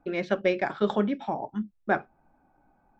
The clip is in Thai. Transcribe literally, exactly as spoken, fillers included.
ในสเปกอะคือคนที่ผอมแบบ